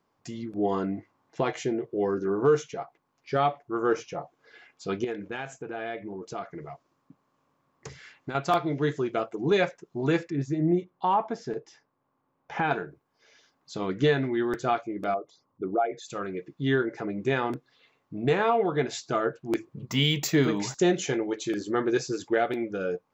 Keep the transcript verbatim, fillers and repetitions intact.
D one flexion or the reverse chop. Chop, reverse chop. So again, that's the diagonal we're talking about. Now talking briefly about the lift, lift is in the opposite pattern. So again, we were talking about the right starting at the ear and coming down. Now we're going to start with D two extension, which is, remember, this is grabbing the